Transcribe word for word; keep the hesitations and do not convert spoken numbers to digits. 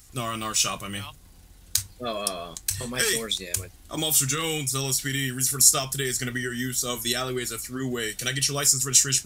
No, on our shop, I mean. Oh, uh, oh, my hey, doors, yeah. My... I'm Officer Jones, L S P D. Reason for the stop today is going to be your use of the alleyways of Thruway. Can I get your license registration?